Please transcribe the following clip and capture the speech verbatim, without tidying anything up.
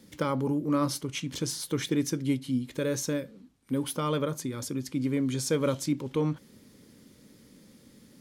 V táboru u nás točí přes sto čtyřicet dětí, které se neustále vrací. Já se vždycky divím, že se vrací potom